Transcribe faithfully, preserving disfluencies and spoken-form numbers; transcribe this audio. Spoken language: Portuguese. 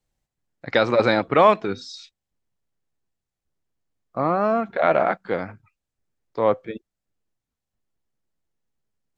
Aquelas lasanhas prontas? Ah, caraca. Top, hein?